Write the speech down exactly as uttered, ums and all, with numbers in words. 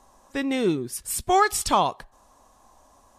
The news, sports talk,